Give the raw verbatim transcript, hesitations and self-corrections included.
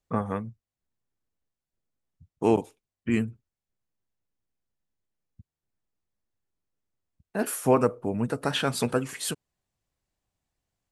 Aham. Pô, e é foda, pô. Muita taxação, tá difícil.